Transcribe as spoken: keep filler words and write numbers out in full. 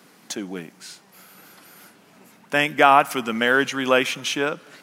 two weeks. Thank God for the marriage relationship.